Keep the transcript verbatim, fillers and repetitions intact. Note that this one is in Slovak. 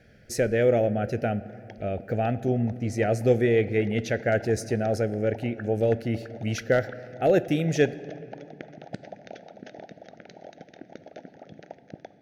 päťdesiat eur, ale máte tam kvantum tých zjazdoviek, hej, nečakáte, ste naozaj vo, veľký, vo veľkých výškach, ale tým, že